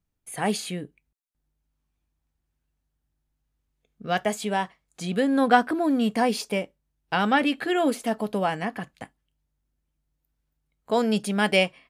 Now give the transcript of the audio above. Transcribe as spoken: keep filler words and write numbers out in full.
最終。私は自分の学問に対してあまり苦労したことはなかった。今日まで